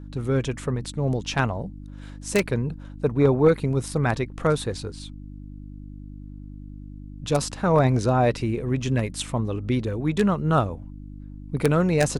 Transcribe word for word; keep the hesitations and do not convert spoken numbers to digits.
diverted from its normal channel. Second, that we are working with somatic processes. Just how anxiety originates from the libido, we do not know. We can only ascertain